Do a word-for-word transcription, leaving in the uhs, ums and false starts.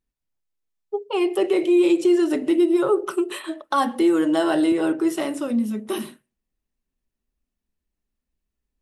ऐसा क्या कि यही चीज हो सकती है, क्योंकि वो आते ही उड़ने वाली और कोई सेंस हो ही नहीं सकता।